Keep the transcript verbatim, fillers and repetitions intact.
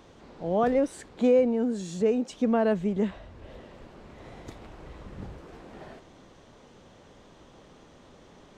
Olha os cânions, gente, que maravilha.